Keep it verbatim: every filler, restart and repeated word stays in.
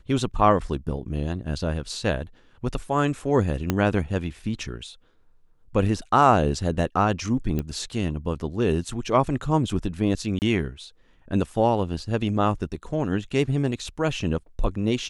He was a powerfully built man, as I have said, with a fine forehead and rather heavy features. But his eyes had that odd drooping of the skin above the lids which often comes with advancing years, and the fall of his heavy mouth at the corners gave him an expression of pugnacious